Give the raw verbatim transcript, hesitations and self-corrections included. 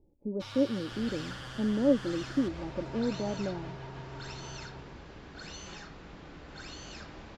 He was certainly eating, and noisily too, like an ill-bred man.